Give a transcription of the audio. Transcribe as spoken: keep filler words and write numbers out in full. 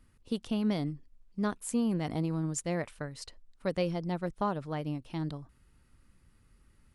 He came in, not seeing that anyone was there at first, for they had never thought of lighting a candle.